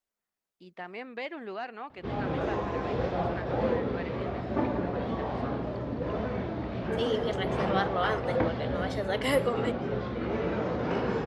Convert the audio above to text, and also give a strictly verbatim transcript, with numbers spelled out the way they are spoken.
Y también ver un lugar, ¿no? Que tenga mesas para veinte personas, no poner lugares bien específicos para veinte personas. Sí, y reservarlo antes, porque no vayas a sacar a comer.